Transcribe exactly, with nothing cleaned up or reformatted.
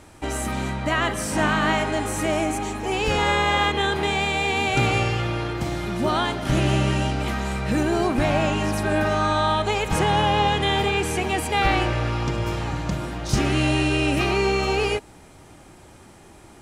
That silences the enemy. One King who reigns for all eternity. Sing his name. Jesus.